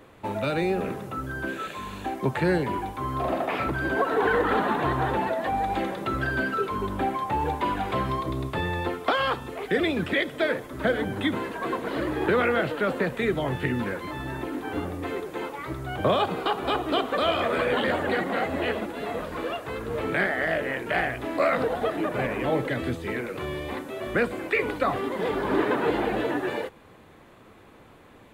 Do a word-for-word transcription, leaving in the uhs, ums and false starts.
Där är det. Okej. Okay. Ah! En inkräktare! Herregud! Det var det värsta jag sett i barnfilmen. Ah! Nej, den där. Nej, jag orkar inte se den. Men stick då!